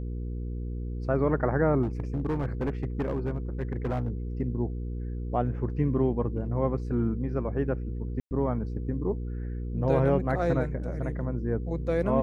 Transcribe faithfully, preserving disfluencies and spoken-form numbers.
بس عايز اقول لك على حاجه، ال ستاشر برو ما يختلفش كتير قوي زي ما انت فاكر كده عن ال خمستاشر برو وعن ال اربعتاشر برو برضه. يعني هو بس الميزه الوحيده في ال اربعتاشر برو عن ال ستاشر برو ان هو هيقعد الدايناميك معاك سنه ايلاند ك... سنه تقريبا، كمان زياده. اه والدايناميك